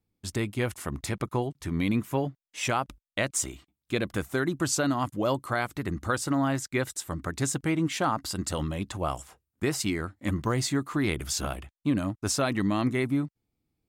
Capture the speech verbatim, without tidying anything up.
Day gift from typical to meaningful? Shop Etsy. Get up to thirty percent off well-crafted and personalized gifts from participating shops until May twelfth. This year, embrace your creative side. You know, the side your mom gave you.